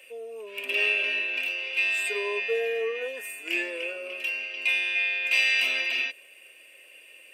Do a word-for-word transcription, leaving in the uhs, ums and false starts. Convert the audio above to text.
Strawberry field.